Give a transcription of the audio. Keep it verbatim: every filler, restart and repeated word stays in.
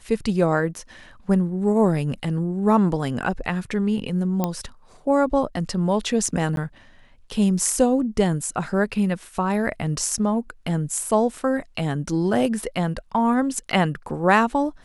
fifty yards when roaring and rumbling up after me in the most horrible and tumultuous manner came so dense a hurricane of fire and smoke and sulphur and legs and arms and gravel